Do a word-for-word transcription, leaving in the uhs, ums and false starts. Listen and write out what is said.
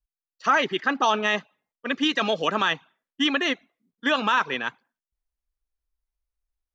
ใช่ผิดขั้นตอนไงเพราะนั้นพี่จะโมโหทำไมพี่ไม่ได้เรื่องมากเลยนะ